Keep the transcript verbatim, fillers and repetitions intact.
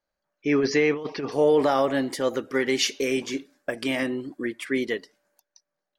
He was able to hold out until the British again retreated.